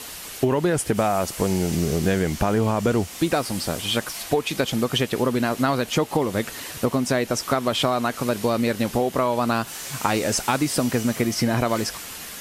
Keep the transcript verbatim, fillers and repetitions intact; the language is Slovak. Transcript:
Urobia z teba aspoň, neviem, Paliho Haberu? Pýtal som sa, že však s počítačom dokážete urobiť na, naozaj čokoľvek. Dokonca aj tá skladba Šala nakladať bola mierne poupravovaná. Aj s Addisom, keď sme kedysi nahrávali